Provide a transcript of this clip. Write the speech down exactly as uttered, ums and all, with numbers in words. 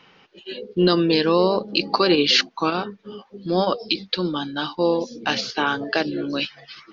nomero ikoreshwa mu itumanaho asanganywe